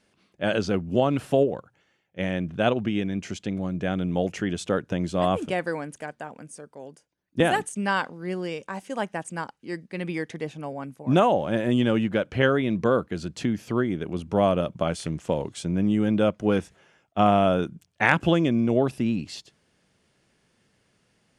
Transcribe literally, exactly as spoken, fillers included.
as a one four. And that'll be an interesting one down in Moultrie to start things off. I think everyone's got that one circled. Yeah. That's not really, I feel like that's not, you're going to be your traditional one four. No. And, and, you know, you've got Perry and Burke as a two three that was brought up by some folks. And then you end up with uh, Appling and Northeast.